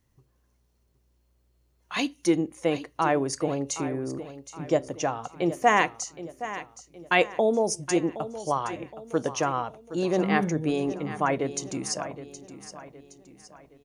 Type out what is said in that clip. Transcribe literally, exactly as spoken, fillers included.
I didn't think I was going to get the job. In fact, I almost didn't apply for the job, even after being invited to do so.